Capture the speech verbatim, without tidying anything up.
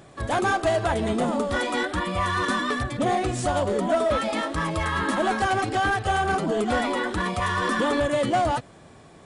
Dana beba ni no. Nei so no. Ala kala kala kala no. No mere lo.